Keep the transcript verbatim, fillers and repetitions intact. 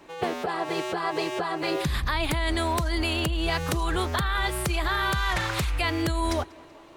Pavé, pavé, pavé, I had only a cool of